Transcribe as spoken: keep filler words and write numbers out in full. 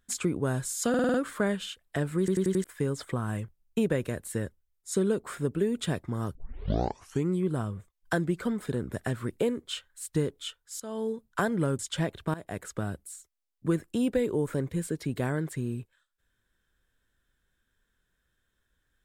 Streetwear so fresh, every feels fly. eBay gets it. So look for the blue checkmark, thing you love, and be confident that every inch, stitch, sole, and logo's checked by experts. With eBay Authenticity Guarantee,